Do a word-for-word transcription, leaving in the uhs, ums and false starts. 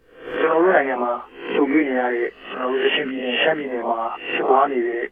ကျွန်တော်တို့နိုင်ငံမှာကြုံတွေ့နေရတဲ့ကျွန်တော်တို့အချင်းပြည်နယ်ရှမ်းပြည်နယ်မှာဖြစ်ပွားနေတဲ့